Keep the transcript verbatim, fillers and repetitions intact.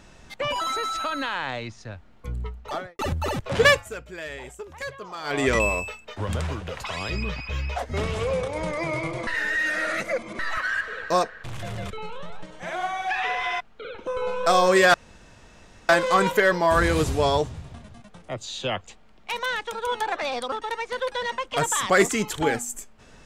This is so nice. Alright, let's play some Cat Mario. Remember the time? Up. Oh yeah, an unfair Mario as well. That sucked. A spicy twist.